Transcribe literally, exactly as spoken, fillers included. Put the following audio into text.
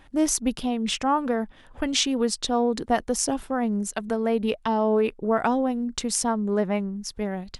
This became stronger when she was told that the sufferings of the Lady Aoi were owing to some living spirit.